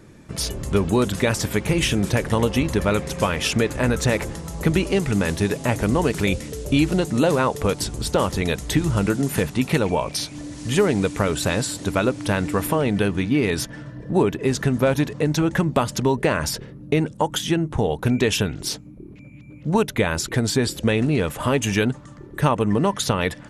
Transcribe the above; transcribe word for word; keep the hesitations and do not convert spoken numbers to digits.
The wood gasification technology developed by Schmidt Enertech can be implemented economically even at low outputs starting at two hundred fifty kilowatts. During the process, developed and refined over years, wood is converted into a combustible gas in oxygen-poor conditions. Wood gas consists mainly of hydrogen, carbon monoxide